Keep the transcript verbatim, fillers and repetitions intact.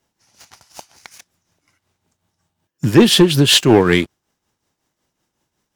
This is the story